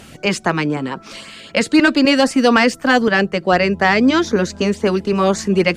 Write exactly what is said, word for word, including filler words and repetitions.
esta mañana. Espino Pinedo ha sido maestra durante cuarenta años, los quince últimos directores